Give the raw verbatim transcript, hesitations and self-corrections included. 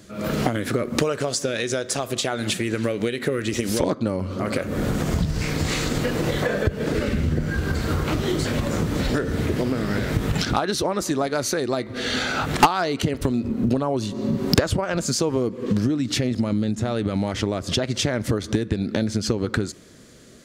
I mean, I forgot. Paulo Costa is a tougher challenge for you than Robert Whittaker, or do you think? Fuck Rob no. Okay. I just honestly, like I say, like I came from when I was. That's why Anderson Silva really changed my mentality about martial arts. Jackie Chan first did, then Anderson Silva, because